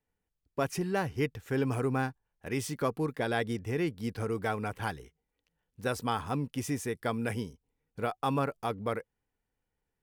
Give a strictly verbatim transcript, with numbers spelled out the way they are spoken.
पछिल्ला हिट फिल्महरूमा ऋषि कपुरका लागि धेरै गीतहरू गाउन थाले, जसमा हम किसी से कम नहीं र अमर अकबर।